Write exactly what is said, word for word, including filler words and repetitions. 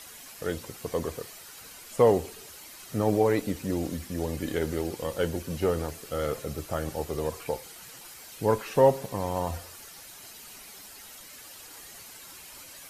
registered photographers. So no worry if you if you won't be able uh, able to join us uh, at the time of the workshop. Workshop uh,